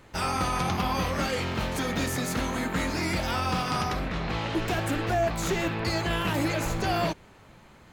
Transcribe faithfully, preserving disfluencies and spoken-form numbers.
Ah, alright, so this is who we really are. We got some bad shit in our history.